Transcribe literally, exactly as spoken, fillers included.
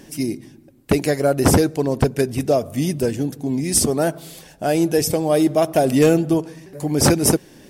que tem que agradecer por não ter perdido a vida junto com isso, né? Ainda estão aí batalhando, começando a ser